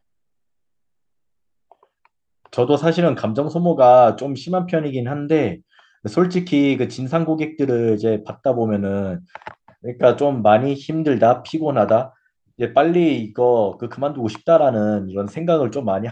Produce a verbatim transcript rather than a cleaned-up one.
저도 사실은 감정 소모가 좀 심한 편이긴 한데, 솔직히 그 진상 고객들을 이제 받다 보면은, 그러니까 좀 많이 힘들다, 피곤하다, 이제 빨리 이거 그 그만두고 싶다라는 이런 생각을 좀 많이